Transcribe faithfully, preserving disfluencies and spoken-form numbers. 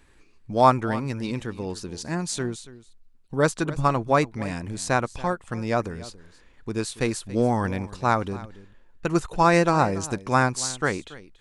wandering in the intervals of his answers, rested upon a white man who sat apart from the others, with his face worn and clouded, but with quiet eyes that glanced straight,